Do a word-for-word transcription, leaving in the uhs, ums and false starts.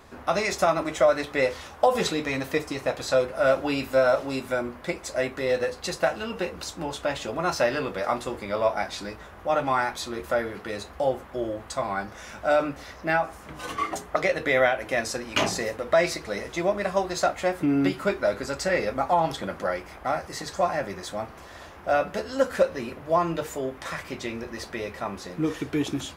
I think it's time that we try this beer. Obviously, being the fiftieth episode, uh, we've uh, we've um, picked a beer that's just that little bit more special. When I say a little bit, I'm talking a lot, actually. One of my absolute favourite beers of all time. Um, now, I'll get the beer out again so that you can see it. But basically, do you want me to hold this up, Trev? Mm. Be quick though, because I tell you, my arm's going to break. Right? This is quite heavy, this one. Uh, but look at the wonderful packaging that this beer comes in. Look at the business.